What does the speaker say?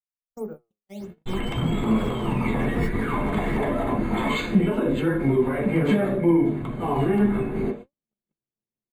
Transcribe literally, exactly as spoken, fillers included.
You got that jerk move right here. Jerk move. Oh, man.